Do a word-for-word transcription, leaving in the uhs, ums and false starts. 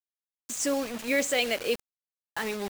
So you're saying that if, I mean,